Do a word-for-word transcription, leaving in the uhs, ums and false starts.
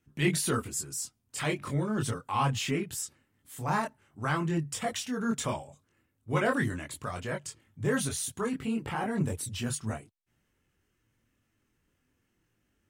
Big surfaces, tight corners or odd shapes, flat, rounded, textured, or tall. Whatever your next project, there's a spray paint pattern that's just right.